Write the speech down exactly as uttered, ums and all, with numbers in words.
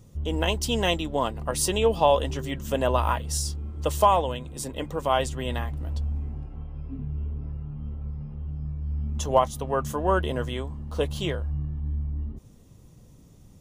In nineteen ninety-one, Arsenio Hall interviewed Vanilla Ice. The following is an improvised reenactment. To watch the word-for-word interview, click here.